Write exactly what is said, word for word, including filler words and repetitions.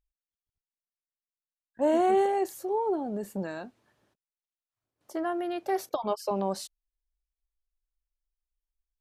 ええ、そうなんですね。ちなみにテストのその